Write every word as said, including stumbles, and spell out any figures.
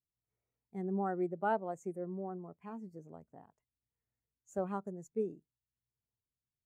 And the more I read the Bible, I see there are more and more passages like that. So how can this be?